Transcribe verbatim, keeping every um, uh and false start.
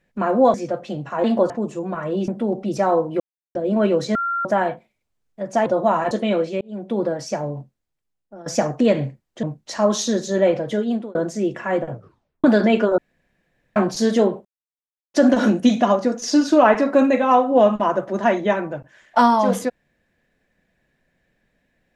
买沃自己的品牌，英国不足买印度比较有的，因为有些在呃在的话，这边有一些印度的小呃小店，这种超市之类的，就印度人自己开的，他们的那个酱汁就真的很地道，就吃出来就跟那个奥沃尔玛的不太一样的，就哦，就